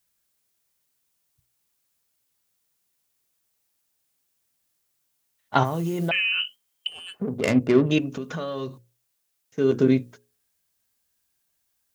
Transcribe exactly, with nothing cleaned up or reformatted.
Ờ, game đó thuộc dạng, kiểu, game tuổi thơ, xưa tui đi